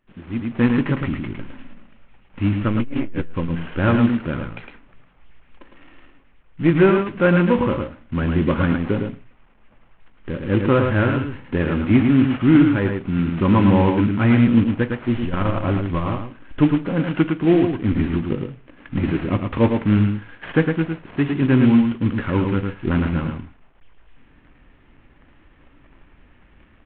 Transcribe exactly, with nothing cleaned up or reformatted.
Siebzehnte Kapitel. Die Familie vom Sperlingsberg. Wie wird deine Woche, mein lieber Heinze? Der ältere Herr, der an diesem frühheiten Sommermorgen einundsechzig Jahre alt war, tupfte ein Stück Brot in die Suppe, ließ es abtropfen, steckte es sich in den Mund und kaute langsam.